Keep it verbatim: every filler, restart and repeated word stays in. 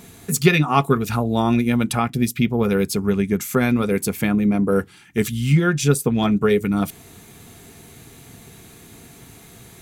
it's getting awkward with how long that you haven't talked to these people, whether it's a really good friend, whether it's a family member. If you're just the one brave enough